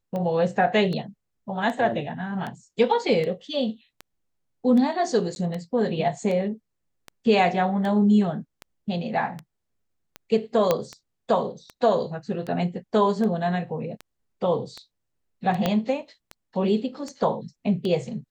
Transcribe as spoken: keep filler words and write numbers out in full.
como estrategia, como una estrategia nada más. Yo considero que una de las soluciones podría ser que haya una unión general, que todos, todos, todos, absolutamente todos se unan al gobierno, todos, la gente, políticos, todos, empiecen